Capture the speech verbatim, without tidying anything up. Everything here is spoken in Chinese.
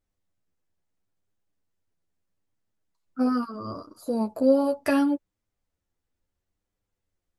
呃，火锅干